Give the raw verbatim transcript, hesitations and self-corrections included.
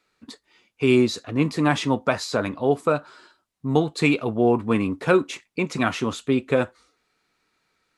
He's an international best-selling author, multi-award winning coach, international speaker,